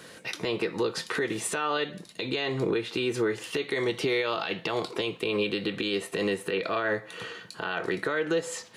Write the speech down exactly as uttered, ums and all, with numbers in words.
I think it looks pretty solid. Again, wish these were thicker material. I don't think they needed to be as thin as they are, uh, regardless.